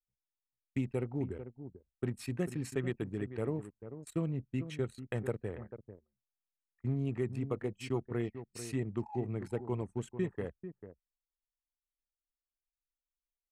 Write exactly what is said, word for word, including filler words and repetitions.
Питер Губер, председатель совета директоров Sony Pictures Entertainment. Книга Дипака Чопры «Семь духовных законов успеха»